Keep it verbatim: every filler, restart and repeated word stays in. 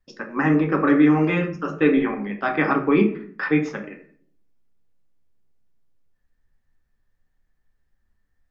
महंगे कपड़े भी होंगे, सस्ते भी होंगे, ताकि हर कोई खरीद सके।